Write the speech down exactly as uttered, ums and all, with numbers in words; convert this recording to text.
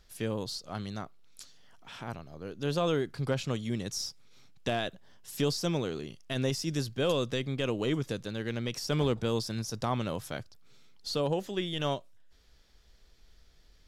feels, I mean, not, I don't know. There, there's other congressional units that feel similarly, and they see this bill, if they can get away with it, then they're going to make similar bills, and it's a domino effect. So hopefully, you know,